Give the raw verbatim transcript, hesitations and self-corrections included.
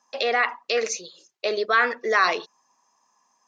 era Elsie, el Ivan Lai.